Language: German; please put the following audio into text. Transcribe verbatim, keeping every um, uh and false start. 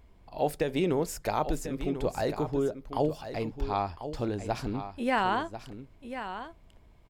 Auf der Venus gab Auf es im Punkto Alkohol auch ein paar tolle Sachen. Ja, tolle Sachen. ja.